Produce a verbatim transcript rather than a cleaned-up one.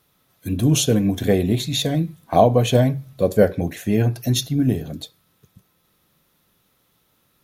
Een doelstelling moet realistisch zijn, haalbaar zijn, dat werkt motiverend en stimulerend.